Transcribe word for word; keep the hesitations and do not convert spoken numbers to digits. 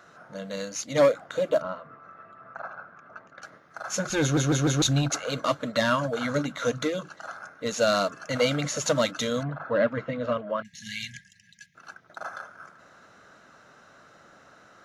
And is, you know, it could, um, since there's was, was, was need to aim up and down, what you really could do is uh, an aiming system like Doom, where everything is on one plane.